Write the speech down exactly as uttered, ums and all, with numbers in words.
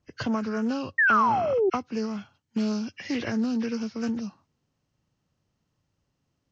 kommer du derned og oplever noget helt andet, end det, du havde forventet?